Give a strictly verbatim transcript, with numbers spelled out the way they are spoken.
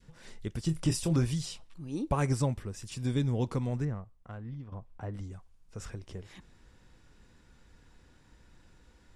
Et petite question de vie. Oui. Par exemple, si tu devais nous recommander un, un livre à lire, ça serait lequel ?